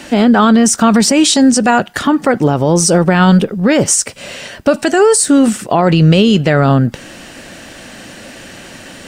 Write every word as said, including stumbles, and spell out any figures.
and honest conversations about comfort levels around risk. But for those who've already made their own